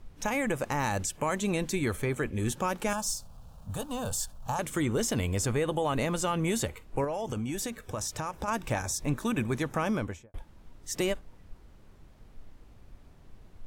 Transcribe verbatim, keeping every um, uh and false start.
Tired of ads barging into your favorite news podcasts? Good news. Ad-free listening is available on Amazon Music, or all the music plus top podcasts included with your Prime membership. Stay up.